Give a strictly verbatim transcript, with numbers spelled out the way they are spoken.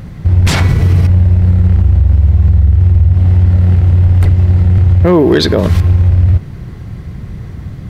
Oh, where's it going?